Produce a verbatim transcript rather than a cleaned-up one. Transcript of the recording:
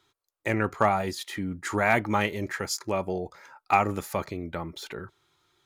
Enterprise to drag my interest level out of the fucking dumpster.